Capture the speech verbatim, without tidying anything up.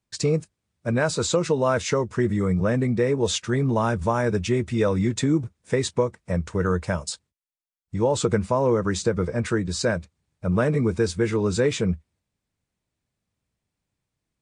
sixteenth, a NASA social live show previewing landing day will stream live via the J P L YouTube, Facebook, and Twitter accounts. You also can follow every step of entry, descent, and landing with this visualization.